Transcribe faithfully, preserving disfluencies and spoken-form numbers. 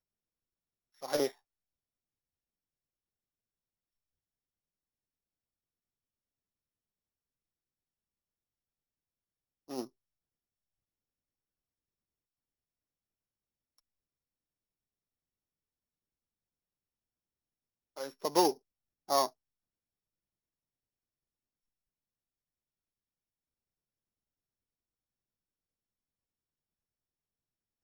صحيح. إمم. هيصطادوه. آه.